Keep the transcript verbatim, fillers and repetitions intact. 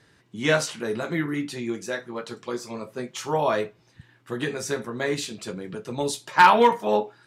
yesterday. Let me read to you exactly what took place. I want to thank Troy for getting this information to me. But the most powerful